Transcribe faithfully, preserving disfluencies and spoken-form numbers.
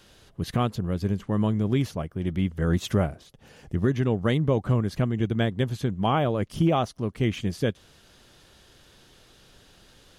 Wisconsin residents were among the least likely to be very stressed. The original rainbow cone is coming to the Magnificent Mile. A kiosk location is set